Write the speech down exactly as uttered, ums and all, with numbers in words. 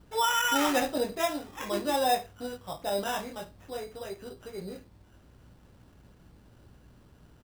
กูยังตื่นเต้นเหมือนกันเลยคือขอบใจมากที่มาช่วยช่วยคือคืออย่างนี้